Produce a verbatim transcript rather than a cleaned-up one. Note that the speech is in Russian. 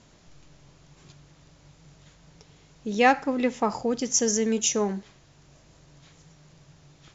яковлев охотится за мечом